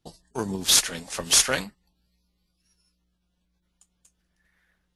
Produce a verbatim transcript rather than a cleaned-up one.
remove string from string.